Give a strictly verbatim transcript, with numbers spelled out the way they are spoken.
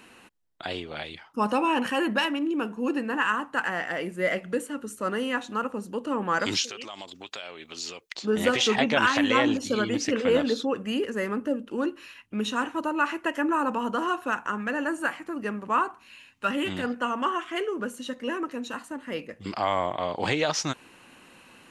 ايوه ايوه. فطبعا خدت بقى مني مجهود ان انا قعدت أ- أ- ازاي اكبسها في الصينيه عشان اعرف اظبطها وما دي اعرفش مش تطلع ايه. مظبوطه قوي بالظبط، يعني بالظبط. مفيش وجيت حاجه بقى عايزه مخليه اعمل الدقيق الشبابيك يمسك اللي في هي اللي نفسه. فوق دي زي ما انت بتقول، مش عارفه اطلع حته كامله على بعضها، فعماله الزق حتت جنب بعض. فهي مم. كان طعمها حلو بس شكلها ما كانش احسن حاجه. اه اه، وهي اصلا